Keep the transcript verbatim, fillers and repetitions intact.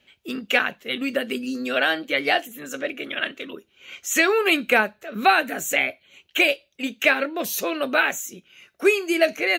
incatta e lui dà degli ignoranti agli altri senza sapere che è ignorante lui. Se uno incatta, va da sé che i carbo sono bassi, quindi la creatura